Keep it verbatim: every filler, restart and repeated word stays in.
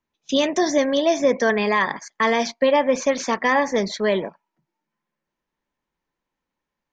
Cientos de miles de toneladas, a la espera de ser sacadas del suelo.